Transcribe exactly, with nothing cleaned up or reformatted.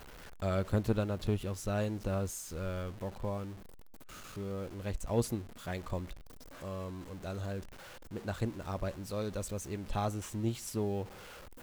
Äh, könnte dann natürlich auch sein, dass äh, Bockhorn für einen Rechtsaußen reinkommt ähm, und dann halt mit nach hinten arbeiten soll. Das, was eben Tarsis nicht so